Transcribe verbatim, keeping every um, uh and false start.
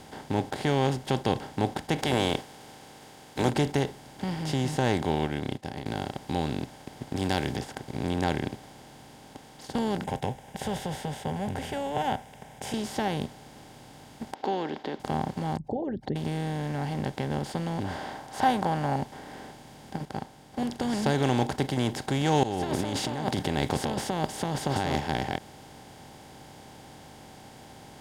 目標をちょっと目的に向けて小さいゴールみたいなもんになるですかになることそうそうそうそう目標は小さいゴールというか、まあゴールというのは変だけどその最後のなんか本当に最後の目的に着くようにしなきゃいけないことそうそうそうそうそうはいはいはい